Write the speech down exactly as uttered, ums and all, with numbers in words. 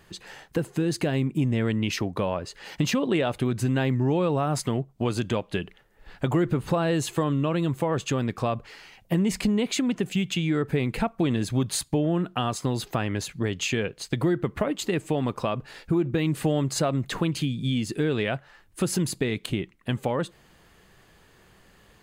the first game in their initial guise, and shortly afterwards the name Royal Arsenal was adopted. A group of players from Nottingham Forest joined the club, and this connection with the future European Cup winners would spawn Arsenal's famous red shirts. The group approached their former club, who had been formed some twenty years earlier, for some spare kit, and Forest